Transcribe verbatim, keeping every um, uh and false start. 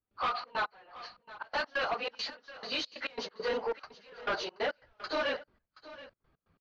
Kotnapel, a także objęli czterdzieści pięć budynków wielorodzinnych, w których